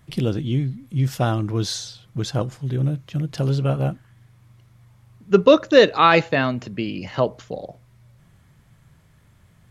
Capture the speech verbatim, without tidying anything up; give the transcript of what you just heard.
that you you found was was helpful. Do you want to do you want to tell us about that? The book that I found to be helpful